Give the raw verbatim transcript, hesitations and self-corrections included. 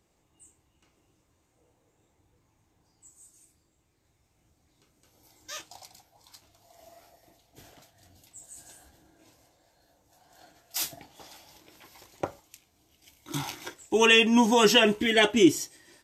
Pour les nouveaux jeunes puis la piste.